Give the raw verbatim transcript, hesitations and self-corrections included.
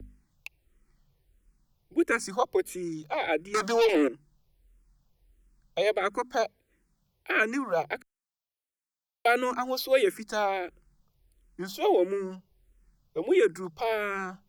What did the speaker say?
Butasi hopoti a adie bi wo mu. Aye ba akopa a ne wura aka no ahoso ye fitaa. Nsuo wo mu. Emu ye duru pa.